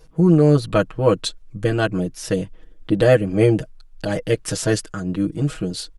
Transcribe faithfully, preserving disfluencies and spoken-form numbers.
Who knows but what, Bernard might say, did I remain I exercised undue influence?